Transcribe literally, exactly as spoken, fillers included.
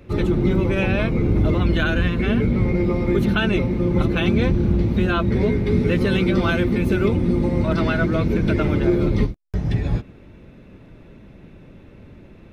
छुट्टी हो गया है, अब हम जा रहे हैं कुछ खाने, कुछ खाएंगे, फिर आपको ले चलेंगे हमारे फिर से रूम और हमारा ब्लॉग फिर खत्म हो जाएगा।